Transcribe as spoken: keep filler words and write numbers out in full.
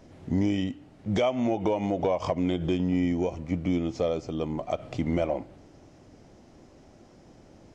ñuy gàmmo gàmmo goo xam ne dañuy wax juddu Yonent sallallahu alayhi wa sallam ak ki meloom